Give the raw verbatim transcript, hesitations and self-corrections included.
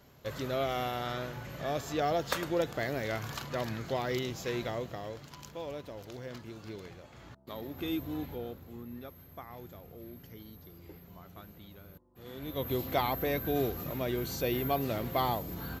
見到啊，我試下啦，朱古力餅嚟㗎，又唔貴，四九九，不過咧就好輕飄飄其實。扭機菇個半一包就 O K 嘅，買翻啲啦。誒、呃、呢、呢個叫咖啡菇，咁啊要四蚊兩包。